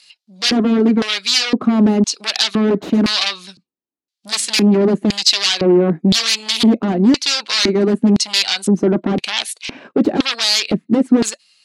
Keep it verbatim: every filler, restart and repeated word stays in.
whatever, leave a review, comment, whatever channel of listening you're listening to, either you're viewing me on YouTube or you're listening to me on some sort of podcast. Whichever way, if this was